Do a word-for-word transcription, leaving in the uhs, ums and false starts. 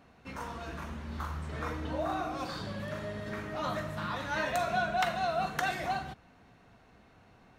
เส้นสามไง